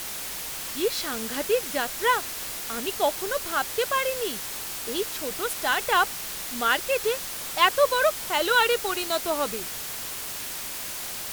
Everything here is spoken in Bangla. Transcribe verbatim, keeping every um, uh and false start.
কি সাংঘাতিক যাত্রা! আমি কখনো ভাবতে পারিনি এই ছোট স্টার্টআপ মার্কেটে এত বড় খেলোয়াড়ে পরিণত হবে।